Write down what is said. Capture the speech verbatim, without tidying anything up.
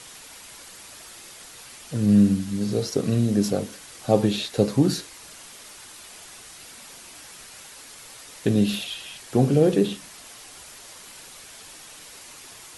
Hm, wieso hast du "hm" gesagt? Habe ich Tattoos? Bin ich dunkelhäutig?